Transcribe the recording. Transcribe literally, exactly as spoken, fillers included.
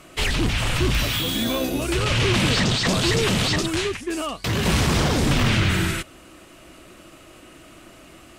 遊びは終わりだ。あの命でな。